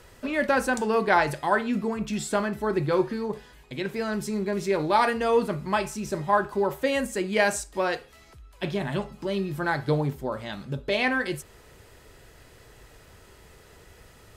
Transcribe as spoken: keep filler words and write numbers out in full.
Let me know your thoughts down below, guys. Are you going to summon for the Goku? I get a feeling I'm seeing, going to see a lot of no's. I might see some hardcore fans say yes, but again, I don't blame you for not going for him. The banner, it's